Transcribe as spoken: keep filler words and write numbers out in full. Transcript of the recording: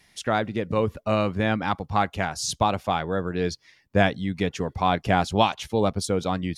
Subscribe to get both of them, Apple Podcasts, Spotify, wherever it is that you get your podcasts. Watch full episodes on YouTube.